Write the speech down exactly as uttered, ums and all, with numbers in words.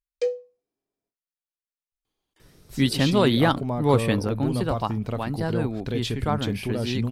与前作一样，若选择攻击的话，玩家队伍必须抓准时机